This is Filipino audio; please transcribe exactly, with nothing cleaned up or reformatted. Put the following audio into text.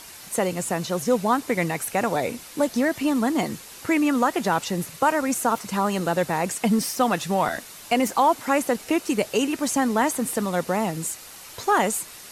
Setting essentials you'll want for your next getaway, like European linen, premium luggage options, buttery soft Italian leather bags, and so much more. And is all priced at fifty to eighty percent less than similar brands. Plus,